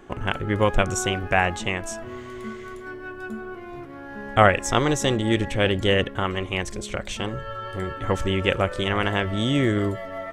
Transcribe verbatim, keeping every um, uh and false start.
We both have the same bad chance. Alright, so I'm going to send you to try to get um, enhanced construction. And hopefully you get lucky. And I'm going to have you